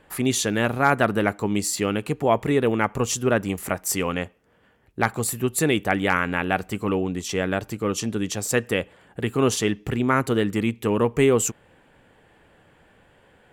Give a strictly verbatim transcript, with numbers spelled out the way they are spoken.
finisce nel radar della Commissione, che può aprire una procedura di infrazione. La Costituzione italiana, all'articolo undici e all'articolo centodiciassette, riconosce il primato del diritto europeo su